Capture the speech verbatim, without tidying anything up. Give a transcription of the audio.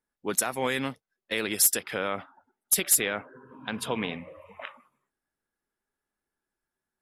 were Davoin, alias Decoeur, Tixier, and Tomine.